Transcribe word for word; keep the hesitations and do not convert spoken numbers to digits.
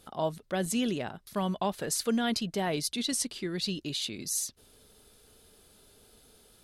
of Brasilia from office for ninety days due to security issues.